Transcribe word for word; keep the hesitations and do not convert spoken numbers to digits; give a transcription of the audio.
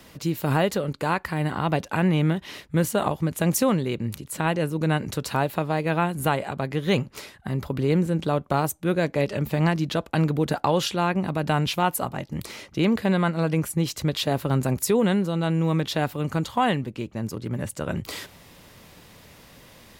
verhalte und gar keine Arbeit annehme, müsse auch mit Sanktionen leben. Die Zahl der sogenannten Totalverweigerer sei aber gering. Ein Problem sind laut Baas Bürgergeldempfänger, die Jobangebote ausschlagen, aber dann schwarz arbeiten. Dem könne man allerdings nicht mit schärferen Sanktionen, sondern nur mit schärferen Kontrollen begegnen, so die Ministerin.